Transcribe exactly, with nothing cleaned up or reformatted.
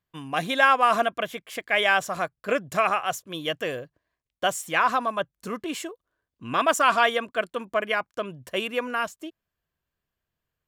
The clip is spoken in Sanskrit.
महिलावाहनप्रशिक्षकया सह क्रुद्धः अस्मि यत् तस्याः मम त्रुटिषु मम साहाय्यं कर्तुं पर्याप्तं धैर्यं नास्ति।